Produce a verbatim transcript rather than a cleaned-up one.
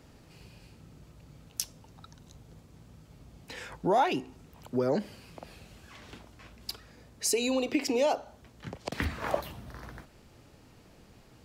Right. Well, see you when he picks me up.